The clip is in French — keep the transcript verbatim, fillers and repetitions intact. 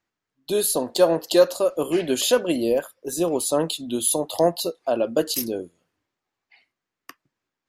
deux cent quarante-quatre rue de Chabrière, zéro cinq, deux cent trente à La Bâtie-Neuve